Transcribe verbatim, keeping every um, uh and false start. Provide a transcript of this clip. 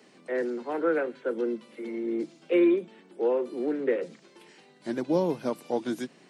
and one hundred seventy-eight was wounded. And the World Health Organization